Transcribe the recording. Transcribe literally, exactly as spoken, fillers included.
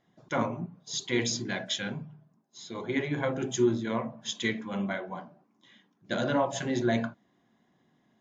term state selection. So here you have to choose your state one by one. The other option is like